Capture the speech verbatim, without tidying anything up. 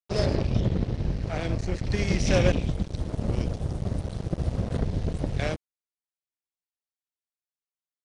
I am fifty-seven.